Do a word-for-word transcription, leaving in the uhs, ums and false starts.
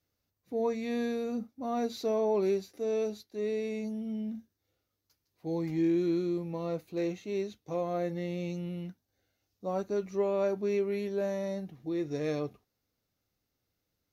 For you my soul is thirsting, for you my flesh is pining, like a dry weary land without